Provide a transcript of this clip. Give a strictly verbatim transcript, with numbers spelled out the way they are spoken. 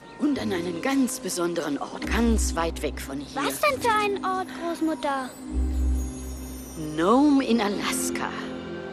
Und an einen ganz besonderen Ort, ganz weit weg von hier. Was denn für ein Ort, Großmutter? Nome in Alaska.